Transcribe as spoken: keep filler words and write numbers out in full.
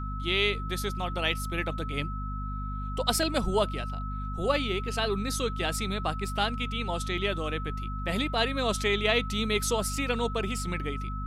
ये this is not the right spirit of the game. तो असल में हुआ क्या था? हुआ ये कि साल उन्नीस सौ इक्यासी में पाकिस्तान की टीम ऑस्ट्रेलिया दौरे पे थी। पहली पारी में ऑस्ट्रेलियाई टीम एक सौ अस्सी रनों पर ही सिमट गई थी।